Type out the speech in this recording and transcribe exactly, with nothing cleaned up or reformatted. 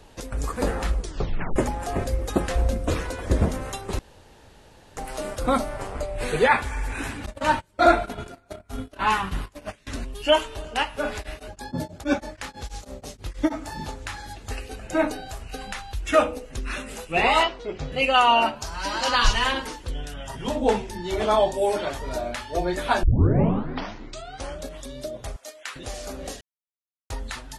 快点！哼，小杰，来，啊，说来。吃。喂，那个在哪呢？如果你给拿我菠萝摘出来，我没看。